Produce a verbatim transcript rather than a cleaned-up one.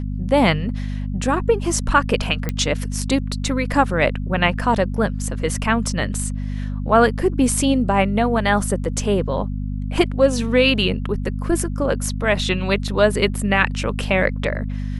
Then, dropping his pocket handkerchief, stooped to recover it when I caught a glimpse of his countenance. While it could be seen by no one else at the table, it was radiant with the quizzical expression which was its natural character.